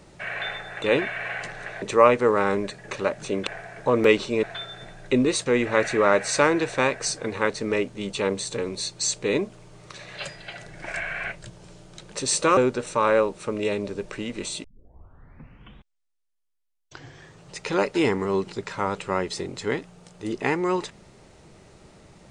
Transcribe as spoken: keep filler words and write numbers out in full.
Okay, drive around collecting on making it. In this video, how to add sound effects and how to make the gemstones spin. To start, load the file from the end of the previous. To collect the emerald, the card drives into it. The emerald